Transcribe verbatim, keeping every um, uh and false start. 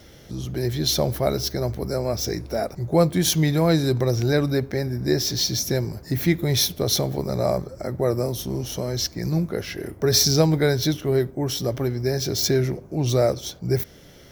Os benefícios são falhas que não podemos aceitar. Enquanto isso, milhões de brasileiros dependem desse sistema e ficam em situação vulnerável, aguardando soluções que nunca chegam. Precisamos garantir que os recursos da Previdência sejam usados de